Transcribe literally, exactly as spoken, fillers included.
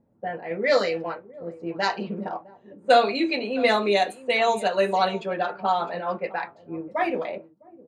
then I really want to receive that email. So you can email me at sales at leilani joy dot com and I'll get back to you right away.